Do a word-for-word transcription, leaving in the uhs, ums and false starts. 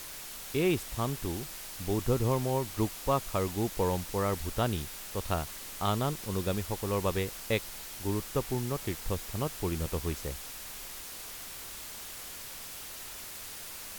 এই স্থানটো বৌদ্ধধৰ্মৰ দ্ৰুক্পা খাৰগু পৰম্পৰাৰ ভূটানী তথা আন আন অনুগামীসকলৰ বাবে এক গুৰুত্বপূৰ্ণ তীৰ্থস্থানত পৰিণত হৈছে।